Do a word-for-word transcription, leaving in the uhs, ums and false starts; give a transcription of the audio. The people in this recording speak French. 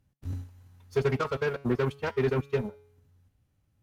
Ses habitants s'appellent les Aoustiens et les Aoustiennes.